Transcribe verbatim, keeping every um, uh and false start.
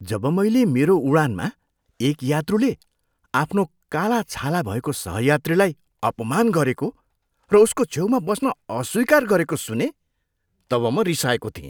जब मैले मेरो उडानमा एक यात्रुले आफ्नो काला छाला भएको सहयात्रीलाई अपमान गरेको र उसको छेउमा बस्न अस्वीकार गरेको सुनेँ तब म रिसाएको थिएँ।